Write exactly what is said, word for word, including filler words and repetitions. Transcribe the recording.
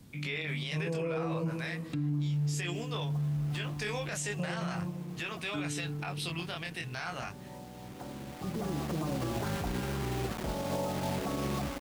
que quede bien de tu lado, ¿entendés? Y segundo, yo no tengo que hacer nada. Yo no tengo que hacer absolutamente nada.